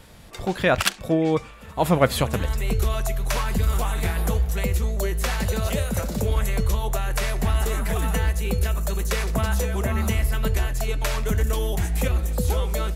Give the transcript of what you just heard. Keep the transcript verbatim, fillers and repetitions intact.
Pro Creative Pro... Enfin bref, sur tablette.